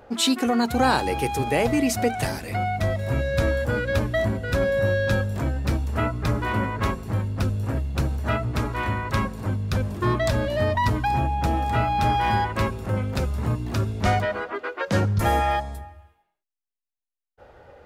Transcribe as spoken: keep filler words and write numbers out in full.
Un ciclo naturale che tu devi rispettare.